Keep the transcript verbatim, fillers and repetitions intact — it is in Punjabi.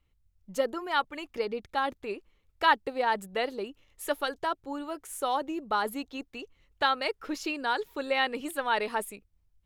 ਜਦੋਂ ਮੈਂ ਆਪਣੇ ਕ੍ਰੈਡਿਟ ਕਾਰਡ 'ਤੇ ਘੱਟ ਵਿਆਜ ਦਰ ਲਈ ਸਫ਼ਲਤਾਪੂਰਵਕ ਸੌ ਦੀ ਬਾਜ਼ੀ ਕੀਤੀ ਤਾਂ ਮੈਂ ਖੁਸ਼ੀ ਨਾਲ ਫੁਲਿਆ ਨਹੀਂ ਸਮਾ ਰਿਹਾ ਸੀ।